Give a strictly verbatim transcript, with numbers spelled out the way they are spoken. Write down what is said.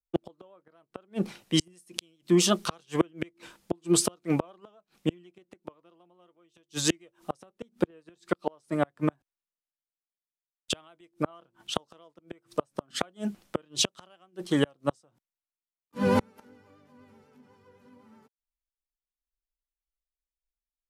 қолдауға, гранттар мен бизнесті кеңейту үшін қаржы бөлінбек. Бұл жұмыстардың барлығы мемлекеттік бағдарламалар бойынша жүзеге асады дейді Приозерск қаласының әкімі. Жаңабек Нар, Шалқар Алтынбеков, Дастан Шанин, бірінші Қарағанды телеарнасы.